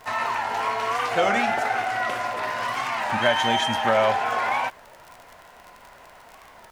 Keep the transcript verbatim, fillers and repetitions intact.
Cody? Congratulations, bro.